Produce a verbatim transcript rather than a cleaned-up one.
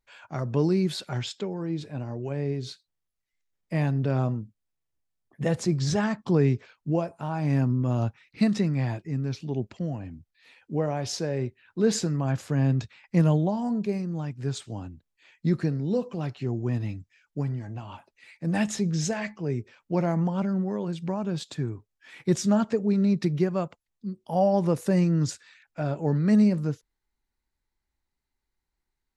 our beliefs, our stories, and our ways. And um, that's exactly what I am uh, hinting at in this little poem, where I say, listen, my friend, in a long game like this one, you can look like you're winning when you're not. And that's exactly what our modern world has brought us to. It's not that we need to give up all the things uh, or many of the